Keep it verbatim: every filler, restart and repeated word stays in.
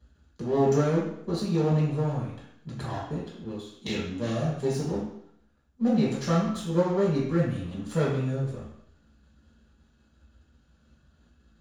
The wardrobe was a yawning void. The carpet was here and there visible. Many of the trunks were already brimming and foaming over.